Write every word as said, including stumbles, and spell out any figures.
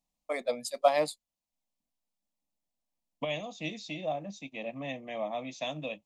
para que también sepas eso. Bueno, sí, sí, dale, si quieres me, me vas avisando.